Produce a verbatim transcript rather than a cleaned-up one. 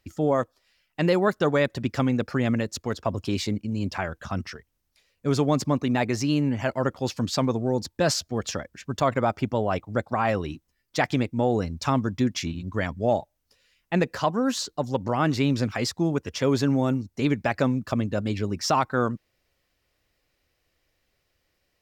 before, and they worked their way up to becoming the preeminent sports publication in the entire country. It was a once-monthly magazine and had articles from some of the world's best sports writers. We're talking about people like Rick Riley, Jackie McMullen, Tom Verducci, and Grant Wahl. And the covers of LeBron James in high school with The Chosen One, David Beckham coming to Major League Soccer,